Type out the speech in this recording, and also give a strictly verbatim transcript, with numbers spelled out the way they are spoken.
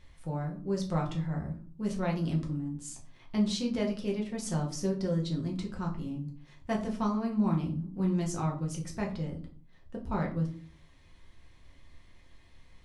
for was brought to her, with writing implements, and she dedicated herself so diligently to copying that the following morning, when Miss Arp was expected, the part was